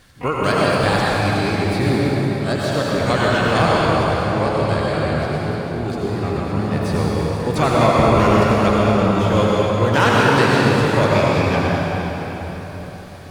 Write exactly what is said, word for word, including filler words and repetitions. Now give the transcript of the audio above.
Burt Reynolds back in eighty-two. That struck me harder than I thought. What the heck? Who was going on the front end? So we'll talk about Burt Reynolds coming up on the show. We're not going to mention this